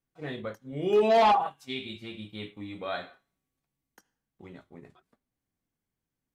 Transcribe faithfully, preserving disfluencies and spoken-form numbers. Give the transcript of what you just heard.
Ебать. О, чеки, чеки, кепку ебать. Хуйня, хуйня.